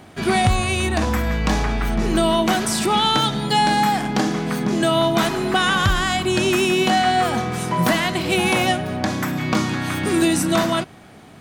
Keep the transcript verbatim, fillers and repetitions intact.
Greater, no one stronger, no one mightier than him. There's no one